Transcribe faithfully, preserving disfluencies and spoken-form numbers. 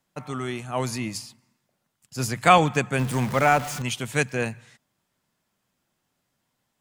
împăratului au zis să se caute pentru împărat niște fete